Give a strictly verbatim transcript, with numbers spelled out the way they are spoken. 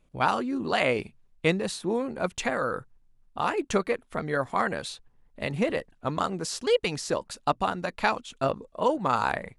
While you lay in the swoon of terror, I took it from your harness and hid it among the sleeping silks upon the couch of Oh My.